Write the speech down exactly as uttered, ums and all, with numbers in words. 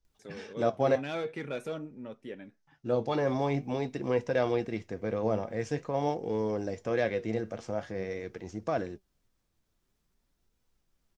Lo pone, por una X razón no tienen. lo pone muy, muy, tri- una historia muy triste, pero bueno, esa es como uh, la historia que tiene el personaje principal, el